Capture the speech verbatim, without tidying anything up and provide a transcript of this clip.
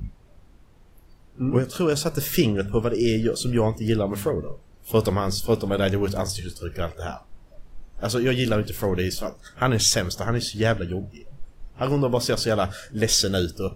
Mm. Och jag tror jag satte fingret på vad det är som jag inte gillar med Frodo. Förutom hans, förutom med Elijah Woods ansiktsuttryck och allt det här. Alltså jag gillar inte Frodo i svart. Han är sämst, han är så jävla jobbig. Han går och bara ser så jävla ledsen ut och